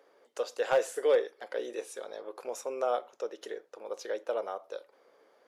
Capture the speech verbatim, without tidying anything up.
として、はい、すごいなんかいいですよね。僕もそんなことできる友達がいたらなって